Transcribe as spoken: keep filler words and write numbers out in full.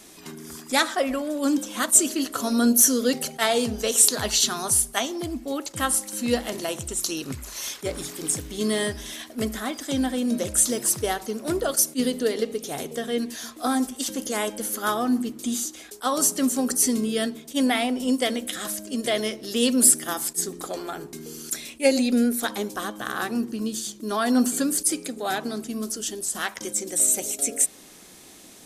Ja, hallo und herzlich willkommen zurück bei Wechsel als Chance, deinem Podcast für ein leichtes Leben. Ja, ich bin Sabine, Mentaltrainerin, Wechselexpertin und auch spirituelle Begleiterin und ich begleite Frauen wie dich aus dem Funktionieren hinein in deine Kraft, in deine Lebenskraft zu kommen. Ihr Lieben, vor ein paar Tagen bin ich neunundfünfzig geworden und wie man so schön sagt, jetzt in der sechzigsten